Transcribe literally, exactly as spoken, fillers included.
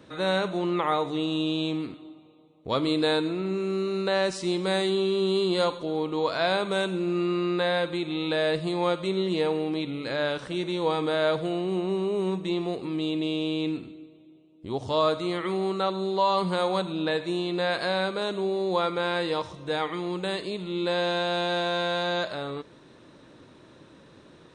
عذاب عظيم ومن الناس من يقول آمنا بالله وباليوم الآخر وما هم بمؤمنين يخادعون الله والذين آمنوا وما يخدعون إلا أنفسهم